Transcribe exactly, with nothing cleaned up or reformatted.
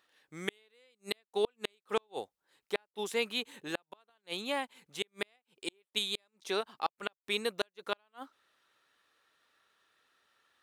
मेरे इन्ने कोल नेईं खड़ोवो। क्या तुसें गी लब्भा दा नेईं ऐ जे मैं ए टी एम च अपना पिन दर्ज करा ना?